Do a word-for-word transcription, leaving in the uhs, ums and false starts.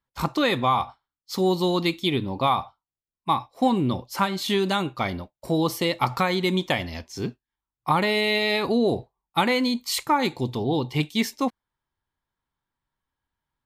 例えば想像できるのが、まあ本の最終段階の構成、赤入れみたいなやつ、あれを、あれに近いことをテキスト